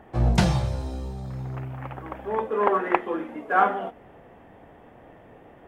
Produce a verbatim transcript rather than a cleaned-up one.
Nosotros le solicitamos